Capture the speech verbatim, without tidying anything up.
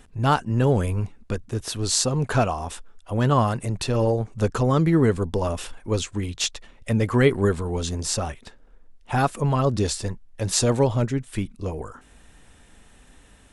Not knowing, but this was some cutoff, I went on until the Columbia River bluff was reached and the Great River was in sight, half a mile distant and several hundred feet lower.